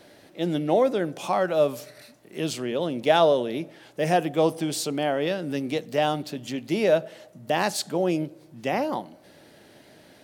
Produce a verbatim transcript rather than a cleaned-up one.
In the northern part of Israel, in Galilee, they had to go through Samaria and then get down to Judea. That's going down.